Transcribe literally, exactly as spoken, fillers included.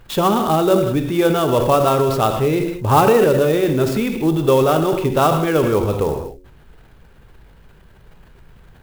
શાહ આલમ દ્વિતીયના વફાદારો સાથે ભારે હૃદયે નસીબ ઉદ દૌલાનો ખિતાબ મેળવ્યો હતો.